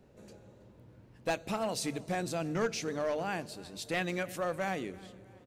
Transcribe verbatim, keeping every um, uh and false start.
That policy depends on nurturing our alliances and standing up for our values.